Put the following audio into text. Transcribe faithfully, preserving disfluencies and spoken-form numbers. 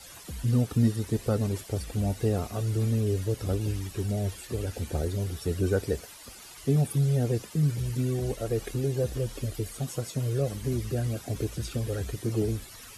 Donc n'hésitez pas dans l'espace commentaire à me donner votre avis justement sur la comparaison de ces deux athlètes. Et on finit avec une vidéo avec les athlètes qui ont fait sensation lors des dernières compétitions dans la catégorie